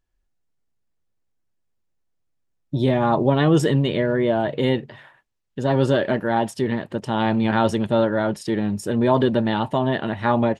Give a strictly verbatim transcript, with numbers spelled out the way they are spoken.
Yeah, when I was in the area, it because I was a, a grad student at the time, you know, housing with other grad students, and we all did the math on it on how much